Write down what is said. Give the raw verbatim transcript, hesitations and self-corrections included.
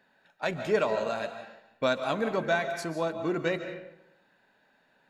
I get all that, but I'm going to go back to what Buddha Baker